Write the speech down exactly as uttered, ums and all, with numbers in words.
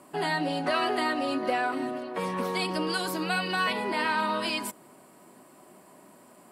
Let me, don't let me down. I think I'm losing my mind now. It's